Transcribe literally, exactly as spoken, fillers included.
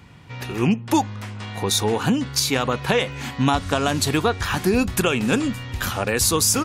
듬뿍 고소한 치아바타에 맛깔난 재료가 가득 들어있는 카레 소스.